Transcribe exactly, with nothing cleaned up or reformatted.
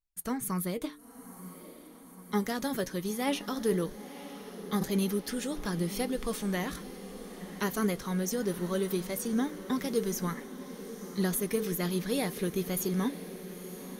Sans aide, en gardant votre visage hors de l'eau. Entraînez-vous toujours par de faibles profondeurs afin d'être en mesure de vous relever facilement en cas de besoin. Lorsque vous arriverez à flotter facilement,